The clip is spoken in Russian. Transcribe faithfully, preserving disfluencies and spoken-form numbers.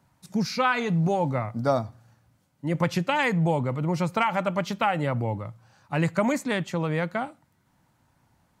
искушает Бога. Да. Не почитает Бога, потому что страх — это почитание Бога. А легкомыслие человека